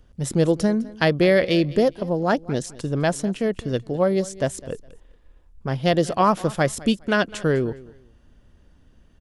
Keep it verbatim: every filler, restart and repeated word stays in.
Miss Middleton, I bear a bit of a likeness to the messenger to the glorious despot. My head is off if I speak not true.